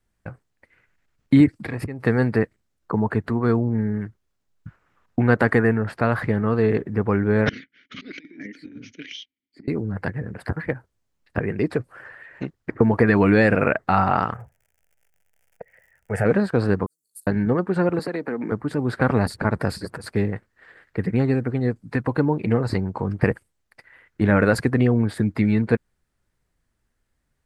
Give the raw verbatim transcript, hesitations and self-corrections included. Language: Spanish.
Y recientemente, como que tuve un, un ataque de nostalgia, ¿no? De, de volver. Sí, un ataque de nostalgia. Está bien dicho. Como que de volver a. Pues a ver esas cosas de Pokémon. O sea, no me puse a ver la serie, pero me puse a buscar las cartas estas que, que tenía yo de pequeño de Pokémon y no las encontré. Y la verdad es que tenía un sentimiento